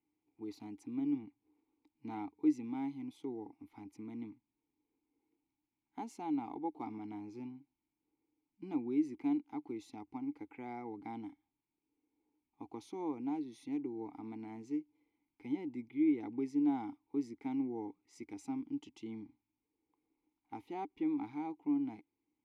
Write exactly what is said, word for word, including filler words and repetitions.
wɔ esantema no mu, na odzi m'ahen nso wɔ mfantema no mu. Ansa na ɔbɛkɔ amanadze no, na woedzi kan akɔ esuapɔn kakra wɔ Ghana. Ɔkɔsɔɔ n'adzesua do wɔ amanadze kanyaa degree abɔdzen a odzi kan wɔ sikasɛm ntotoe mu. Afe apem aha akron na